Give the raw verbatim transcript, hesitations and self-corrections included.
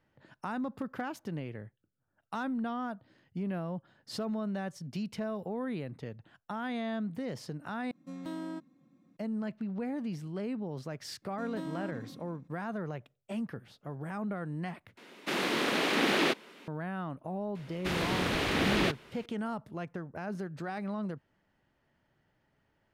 I'm a procrastinator. I'm not, you know, someone that's detail oriented. I am this and I and like we wear these labels like scarlet letters, or rather like anchors around our neck, around all day long. And they're picking up like they're as they're dragging along, they're